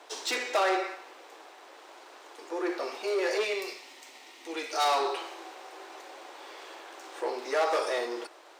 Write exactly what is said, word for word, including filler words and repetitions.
chip type. Put it on here in, put it out from the other end.